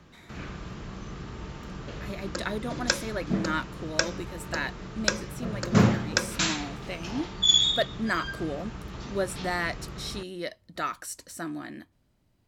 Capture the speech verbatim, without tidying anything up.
I, I, I don't want to say, like, not cool, because that makes it seem like a very small thing, but not cool, was that she doxed someone